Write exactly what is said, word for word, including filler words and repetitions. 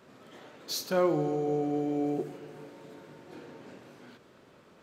استووا